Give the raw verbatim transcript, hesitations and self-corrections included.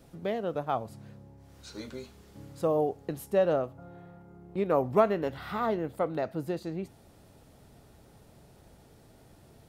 man of the house. Sleepy? So instead of, you know, running and hiding from that position, he